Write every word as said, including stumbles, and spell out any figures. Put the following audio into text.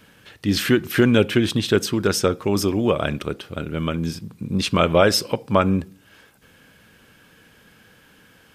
Die führen natürlich nicht dazu, dass da große Ruhe eintritt, weil wenn man nicht mal weiß, ob man